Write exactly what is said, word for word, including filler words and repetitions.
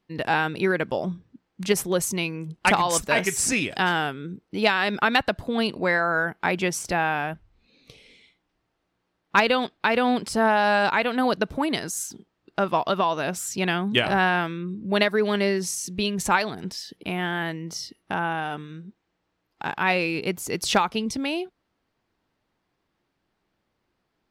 um, irritable just listening to all of this. I could see it. Um, yeah, I'm I'm at the point where I just uh, I don't I don't uh, I don't know what the point is of all of all this, you know? Yeah. Um, when everyone is being silent, and um, I it's it's shocking to me.